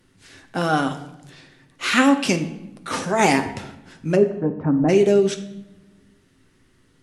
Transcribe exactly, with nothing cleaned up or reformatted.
Uh, how can crap make the tomatoes